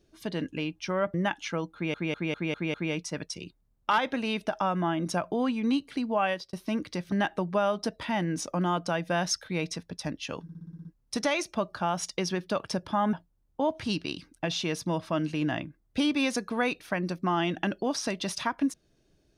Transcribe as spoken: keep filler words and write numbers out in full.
confidently draw up natural crea- crea- crea- crea- creativity. I believe that our minds are all uniquely wired to think different, and that the world depends on our diverse creative potential. Today's podcast is with Doctor Palm, or P B, as she is more fondly known. P B is a great friend of mine and also just happens